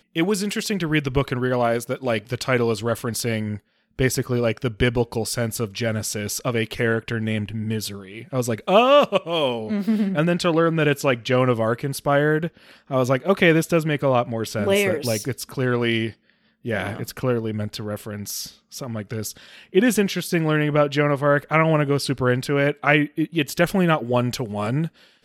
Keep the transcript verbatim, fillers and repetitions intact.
It was interesting to read the book and realize that like the title is referencing basically like the biblical sense of Genesis of a character named Misery. I was like, oh, and then to learn that it's like Joan of Arc inspired, I was like, okay, this does make a lot more sense. That, like it's clearly, yeah, yeah, it's clearly meant to reference something like this. It is interesting learning about Joan of Arc. I don't want to go super into it. I, it, it's definitely not one to one.